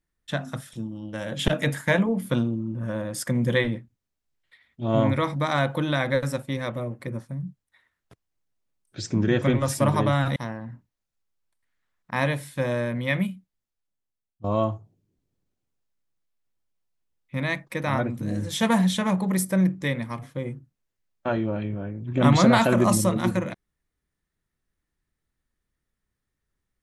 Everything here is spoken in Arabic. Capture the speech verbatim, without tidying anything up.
شقة في ال- شقة خاله في الإسكندرية. اه. نروح بقى كل أجازة فيها بقى وكده، فاهم. في اسكندريه فين كنا في الصراحة اسكندريه؟ بقى إيه، عارف آه، ميامي. اه، هناك كده عارف عند مين. شبه شبه كوبري ستانلي التاني حرفيا. ايوه ايوه ايوه، جنب المهم شارع خالد آخر بن أصلا الوليد. آخر